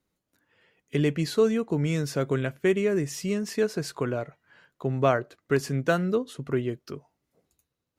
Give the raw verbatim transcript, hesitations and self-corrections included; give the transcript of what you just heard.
El episodio comienza con la feria de ciencias escolar, con Bart presentando su proyecto.